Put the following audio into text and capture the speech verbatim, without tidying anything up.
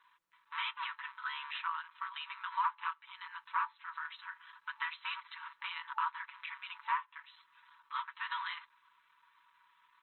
Maybe you could blame Sean for leaving the lockout pin in the thrust reverser, but there seems to have been other contributing factors. Look through the list.